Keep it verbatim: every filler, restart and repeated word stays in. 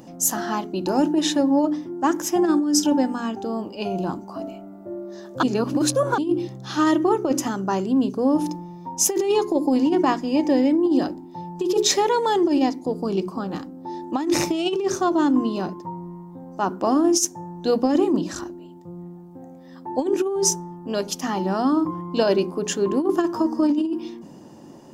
سحر بیدار بشه و وقت نماز رو به مردم اعلام کنه. ایلوفوسومی هر بار با تنبلی میگفت صدای قوقولی بقیه داره میاد. دیگه چرا من باید قوقولی کنم؟ من خیلی خوابم میاد. و باز دوباره میخوابید. اون روز نوک طلا، لاری کوچولو و کاکلی